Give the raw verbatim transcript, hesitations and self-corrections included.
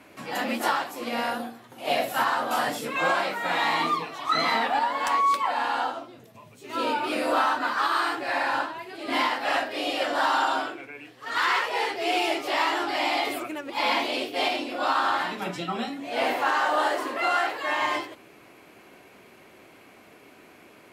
Let me talk to you. If I was your boyfriend, never let you go. Keep you on my arm, girl. You'll never be alone. I could be a gentleman. Anything you want. Am I a gentleman? If I was your boyfriend.